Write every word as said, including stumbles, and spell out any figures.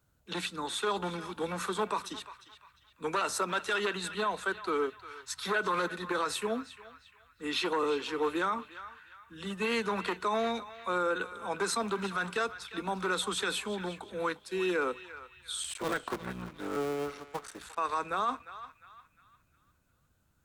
les financeurs dont nous, dont nous faisons partie. Donc voilà, ça matérialise bien en fait euh, ce qu'il y a dans la délibération, et j'y, re, j'y reviens. L'idée donc étant, euh, en décembre deux mille vingt-quatre, les membres de l'association donc ont été euh, sur la commune de, je crois que c'est Farana,